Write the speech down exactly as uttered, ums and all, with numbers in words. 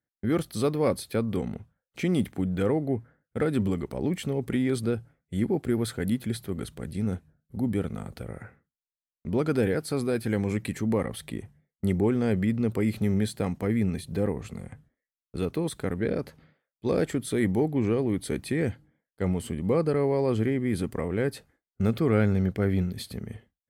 верст за двадцать от дому, чинить путь-дорогу ради благополучного приезда его превосходительства господина губернатора. Благодарят создателя мужики чубаровские, не больно обидно по ихним местам повинность дорожная. Зато скорбят, плачутся и Богу жалуются те, кому судьба даровала жребий заправлять натуральными повинностями.